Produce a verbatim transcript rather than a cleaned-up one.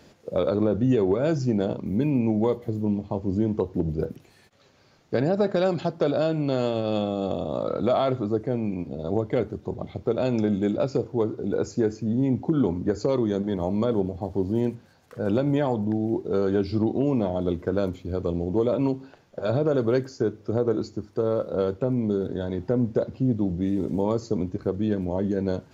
أغلبية وازنة من نواب حزب المحافظين تطلب ذلك. يعني هذا كلام حتى الآن لا أعرف إذا كان هو كاتب طبعا، حتى الآن للأسف هو السياسيين كلهم يسار ويمين، عمال ومحافظين، لم يعدوا يجرؤون على الكلام في هذا الموضوع، لأنه هذا البريكسيت، هذا الاستفتاء تم يعني تم تأكيده بمواسم انتخابية معينة